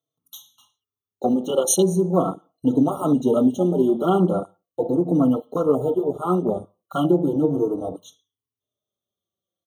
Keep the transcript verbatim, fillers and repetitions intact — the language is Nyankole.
Omugyera Sezibwa nigumwe aha migyera mikye omuri Uganda ogurikumanya kukoreraho eby'obuhangwa kandi ogwine obururuma bukye.